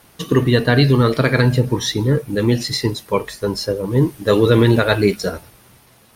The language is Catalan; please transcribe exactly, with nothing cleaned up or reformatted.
És propietari d'una altra granja porcina de mil sis-cents porcs d'encegament degudament legalitzada.